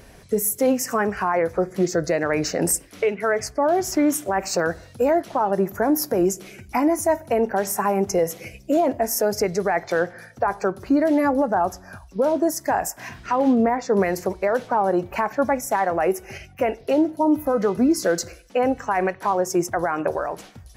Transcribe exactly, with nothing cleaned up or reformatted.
The stakes climb higher for future generations. In her Explorer Series lecture, Air Quality from Space, N S F N C A R scientist and Associate Director, Doctor Peter Nell-Levelt, will discuss how measurements from air quality captured by satellites can inform further research and climate policies around the world.